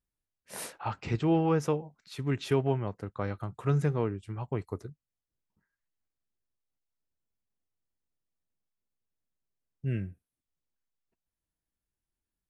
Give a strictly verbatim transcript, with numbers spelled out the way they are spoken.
아, 개조해서 집을 지어보면 어떨까? 약간 그런 생각을 요즘 하고 있거든. 음,